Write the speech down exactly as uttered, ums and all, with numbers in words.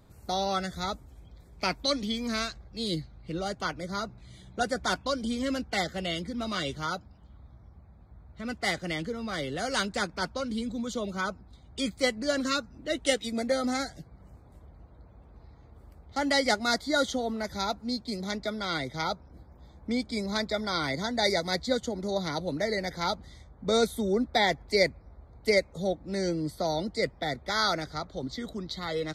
ตอนะครับตัดต้นทิ้งฮะนี่เห็นรอยตัดไหมครับเราจะตัดต้นทิ้งให้มันแตกแขนงขึ้นมาใหม่ครับให้มันแตกแขนงขึ้นมาใหม่แล้วหลังจากตัดต้นทิ้งคุณผู้ชมครับอีกเจ็ดเดือนครับได้เก็บอีกเหมือนเดิมฮะท่านใดอยากมาเที่ยวชมนะครับมีกิ่งพันธุ์จำหน่ายครับมีกิ่งพันธุ์จำหน่ายท่านใดอยากมาเที่ยวชมโทรหาผมได้เลยนะครับเบอร์ศูนย์ แปด เจ็ด เจ็ด หก หนึ่ง สอง เจ็ด แปด เก้านะครับผมชื่อคุณชัยนะ